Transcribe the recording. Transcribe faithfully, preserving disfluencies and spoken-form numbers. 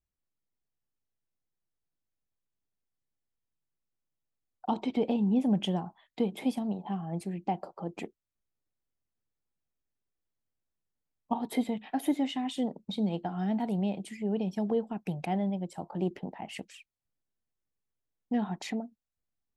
哦，对对，哎，你怎么知道？对，脆小米它好像就是带可可脂。哦，脆脆啊，脆脆鲨是是哪个？好像它里面就是有点像威化饼干的那个巧克力品牌，是不是？那个好吃吗？